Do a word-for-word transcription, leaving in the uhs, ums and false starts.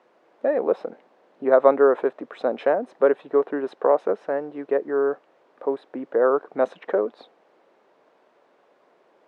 hey, listen, you have under a fifty percent chance, but if you go through this process and you get your post-beep error message codes,